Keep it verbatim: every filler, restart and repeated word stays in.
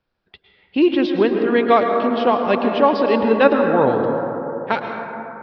He just went through and got Kinshasa, like Kinshasa into the netherworld. How,